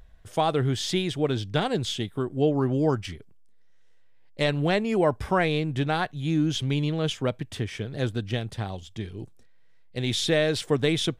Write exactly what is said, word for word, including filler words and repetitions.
Father who sees what is done in secret will reward you. And when you are praying, do not use meaningless repetition as the Gentiles do. And he says, for they suppose